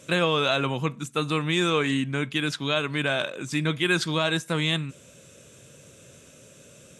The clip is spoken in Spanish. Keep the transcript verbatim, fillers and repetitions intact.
Creo, a lo mejor estás dormido y no quieres jugar. Mira, si no quieres jugar, está bien.